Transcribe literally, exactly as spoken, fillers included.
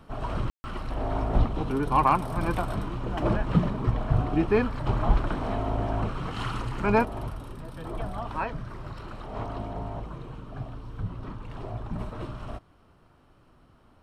Jeg tror vi tar den. Vent litt da. Litt til. Vent litt. Jeg ser ikke ennå. Nei.